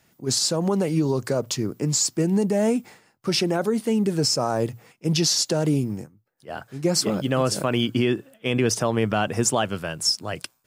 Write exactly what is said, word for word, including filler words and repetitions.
with someone that you look up to and spend the day pushing everything to the side and just studying them. Yeah. And guess what? You know what's funny? He, Andy was telling me about his life events. Like